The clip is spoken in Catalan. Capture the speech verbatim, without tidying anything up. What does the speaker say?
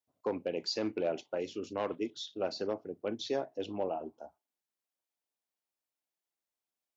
Com per exemple als països nòrdics, la seva freqüència és molt alta.